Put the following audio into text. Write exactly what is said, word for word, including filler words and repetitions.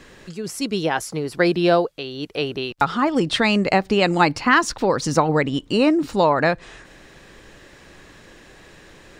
U C B S News Radio eight eighty. A highly trained F D N Y task force is already in Florida.